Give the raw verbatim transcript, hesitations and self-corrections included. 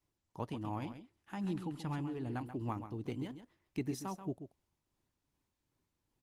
Có thể nói, hai nghìn không trăm hai mươi là năm khủng hoảng tồi tệ nhất kể từ sau cuộc